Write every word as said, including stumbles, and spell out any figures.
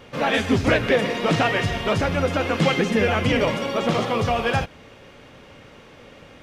Están en tu frente, lo sabes, los años no están tan fuertes y te da miedo, nos hemos colocado delante.